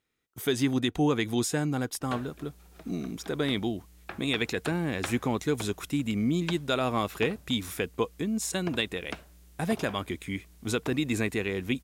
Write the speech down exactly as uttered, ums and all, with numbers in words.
Vous faisiez vos dépôts avec vos scènes dans la petite enveloppe, là. Hum, c'était bien beau. Mais avec le temps, ce compte-là vous a coûté des milliers de dollars en frais, puis vous ne faites pas une scène d'intérêt. Avec la banque Q, vous obtenez des intérêts élevés